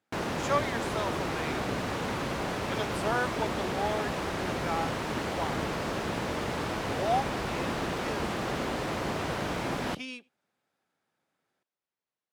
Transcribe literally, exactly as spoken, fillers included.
Show yourself a man and observe what the Lord your God requires. Walk in his way. Keep